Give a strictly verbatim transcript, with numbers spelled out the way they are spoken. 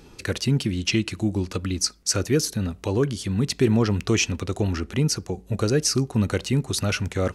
картинки в ячейке Google таблиц. Соответственно, по логике мы теперь можем точно по такому же принципу указать ссылку на картинку с нашим ку ар